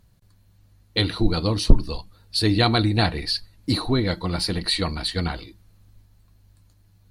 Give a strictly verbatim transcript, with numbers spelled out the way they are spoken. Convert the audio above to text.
El jugador zurdo se llama Linares y juega con la selección nacional.